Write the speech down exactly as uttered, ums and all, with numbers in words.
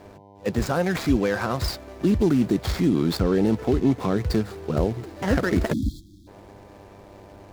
At Designer Shoe Warehouse, we believe that shoes are an important part of, well, everything.